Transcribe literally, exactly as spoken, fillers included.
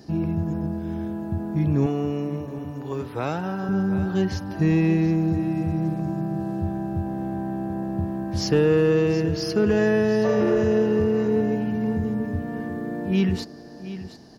Une ombre va rester. C'est soleil, il, il